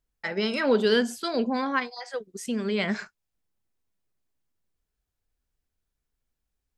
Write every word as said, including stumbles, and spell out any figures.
改变，因为我觉得孙悟空的话应该是无性恋。